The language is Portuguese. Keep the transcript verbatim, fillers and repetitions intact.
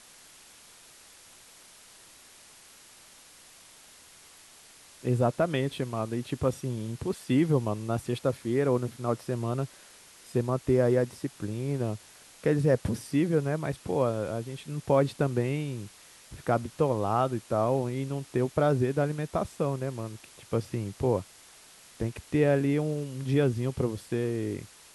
Exatamente, mano. E tipo assim, impossível, mano, na sexta-feira ou no final de semana você manter aí a disciplina. Quer dizer, é possível, né? Mas, pô, a a gente não pode também ficar bitolado e tal e não ter o prazer da alimentação, né, mano? Que tipo assim, pô, tem que ter ali um diazinho pra você